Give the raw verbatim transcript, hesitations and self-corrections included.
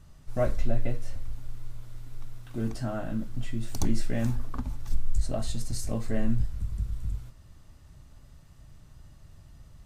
right click it, go to time and choose freeze frame. So that's just a still frame.